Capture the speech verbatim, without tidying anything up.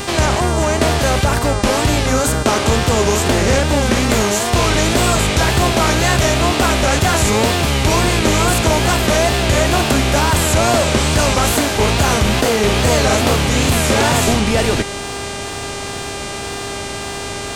Un buen trabajo por niños, va con todos de por niños. Por niños, la compañía de un pantallazo. Por niños con café en un tuitazo. Lo más importante de las noticias. Un diario de